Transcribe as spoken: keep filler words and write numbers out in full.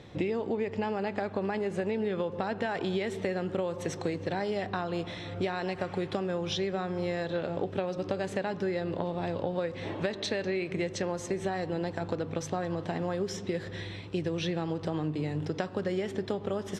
Dio uvijek nama nekako manje zanimljivo pada i jeste jedan proces koji traje, ali ja nekako i tome uživam jer upravo zbog toga se radujem ovaj, ovoj večeri gdje ćemo svi zajedno nekako da proslavimo taj moj uspjeh i da uživamo u tom ambijentu. Tako da jeste to proces